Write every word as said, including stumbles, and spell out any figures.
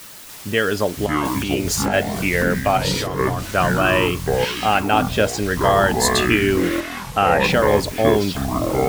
there is a lot being said here by Jean-Marc Vallée, uh, not just in regards to uh, Cheryl's own